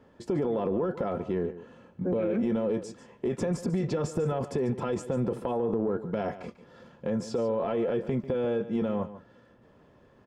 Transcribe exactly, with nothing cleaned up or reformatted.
still get a lot of work out here, but mm-hmm. you know, it's it tends to be just enough to entice them to follow the work back. And so I, I think that, you know,